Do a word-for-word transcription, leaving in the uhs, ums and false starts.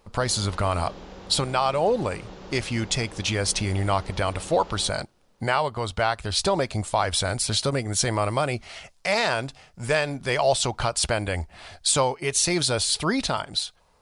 the prices have gone up. So not only if you take the G S T and you knock it down to four percent, now it goes back, they're still making five cents, they're still making the same amount of money, and then they also cut spending. So it saves us three times